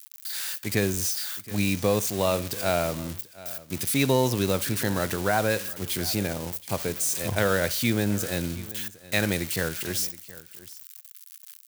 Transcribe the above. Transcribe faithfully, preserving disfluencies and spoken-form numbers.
because we both loved um, Meet the Feebles. We loved Who Framed Roger Rabbit, which was, you know, puppets and, or uh, humans and animated characters.